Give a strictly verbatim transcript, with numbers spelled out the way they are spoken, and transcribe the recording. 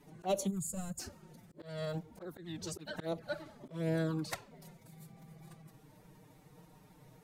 That's you set. And perfect, you just leave it there. And